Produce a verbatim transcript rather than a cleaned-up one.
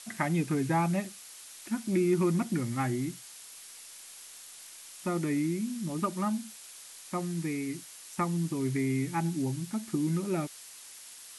khá nhiều thời gian đấy, chắc đi hơn mất nửa ngày ấy. Sau đấy nó rộng lắm, xong về xong rồi về ăn uống các thứ nữa là